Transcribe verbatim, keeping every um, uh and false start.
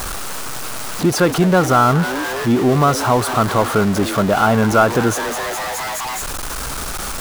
Die zwei Kinder sahen, wie Omas Hauspantoffeln sich von der einen Seite des